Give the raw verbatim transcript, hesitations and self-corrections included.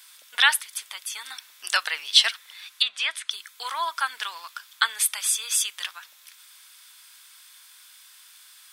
Здравствуйте, Татьяна. Добрый вечер. И детский уролог-андролог Анастасия Сидорова.